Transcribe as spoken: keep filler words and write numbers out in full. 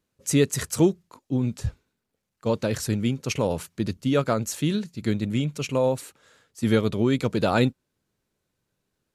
zieht sich zurück und geht eigentlich so in Winterschlaf. Bei den Tieren ganz viel, die gehen in Winterschlaf, sie werden ruhiger. Bei der einen